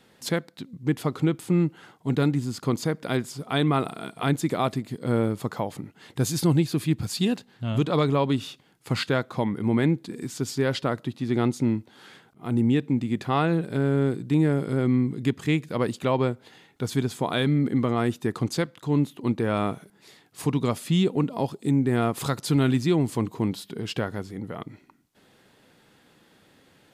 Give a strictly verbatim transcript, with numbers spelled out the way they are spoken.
Konzept mit verknüpfen und dann dieses Konzept als einmal einzigartig äh, verkaufen. Das ist noch nicht so viel passiert, ja. wird aber, glaube ich, verstärkt kommen. Im Moment ist es sehr stark durch diese ganzen animierten Digital-Dinge äh, ähm, geprägt, aber ich glaube, dass wir das vor allem im Bereich der Konzeptkunst und der Fotografie und auch in der Fraktionalisierung von Kunst äh, stärker sehen werden.